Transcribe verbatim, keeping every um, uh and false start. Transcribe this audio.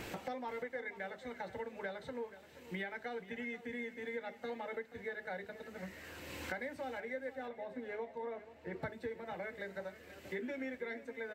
రక్తాలు మరబెట్టే రెండు ఎలక్షన్లు కష్టపడి మూడు ఎలక్షన్లు మీ వెనకాల తిరిగి తిరిగి తిరిగి రక్తాలు మరబెట్టి తిరిగారే కార్యకర్తలు. కనీసం వాళ్ళు అడిగేదైతే వాళ్ళ కోసం ఏ ఒక్క పని చేయమని అడగట్లేదు కదా. ఎందుకు మీరు గ్రహించట్లేదు?